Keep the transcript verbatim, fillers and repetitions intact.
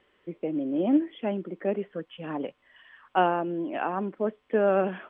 feminin și a implicării sociale. Um, am fost uh,